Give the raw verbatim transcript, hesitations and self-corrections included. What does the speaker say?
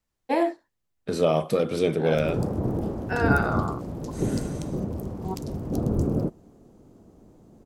Eh? Esatto, è presente qual è? Eh,